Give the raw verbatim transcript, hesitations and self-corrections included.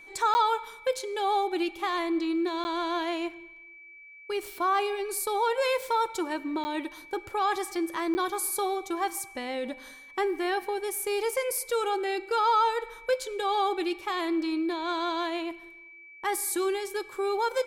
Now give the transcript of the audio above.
tower which nobody can deny. With fire and sword they thought to have marred the Protestants, and not a soul to have spared, and therefore the citizens stood on their guard, which nobody can deny. As soon as the crew of the